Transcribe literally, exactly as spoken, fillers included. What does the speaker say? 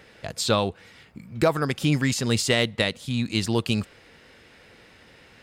So Governor McKee recently said that he is looking